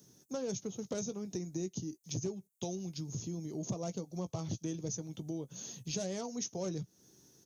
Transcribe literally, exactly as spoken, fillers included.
Não, e as pessoas parecem não entender que dizer o tom de um filme ou falar que alguma parte dele vai ser muito boa já é um spoiler.